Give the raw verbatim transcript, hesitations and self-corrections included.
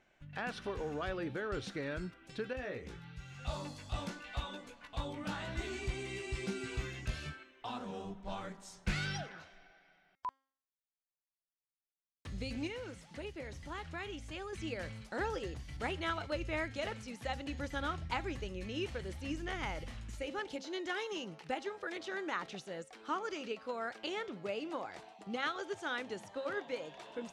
Ask for O'Reilly Veriscan today. Oh, oh, oh, O'Reilly Auto Parts. Big news! Wayfair's Black Friday sale is here, early. Right now at Wayfair, get up to seventy percent off everything you need for the season ahead. Save on kitchen and dining, bedroom furniture and mattresses, holiday decor, and way more. Now is the time to score big from